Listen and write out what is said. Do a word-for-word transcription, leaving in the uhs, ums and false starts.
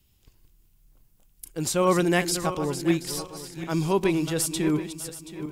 And so over the next couple of weeks, I'm hoping just to